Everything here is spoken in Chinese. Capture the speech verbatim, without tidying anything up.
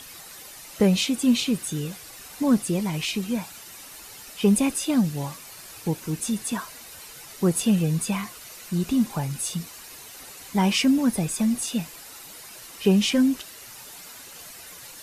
本是尽是劫，末劫来是愿。人家欠我，我不计较，我欠人家一定还清。来世莫再相欠，人生